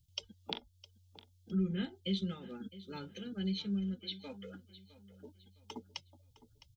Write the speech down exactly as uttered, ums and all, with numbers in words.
L'una és nova, l'altra va néixer en el mateix poble.